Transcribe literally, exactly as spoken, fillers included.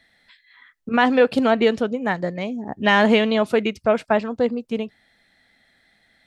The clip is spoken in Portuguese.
Mas meio que não adiantou de nada, né? Na reunião foi dito para os pais não permitirem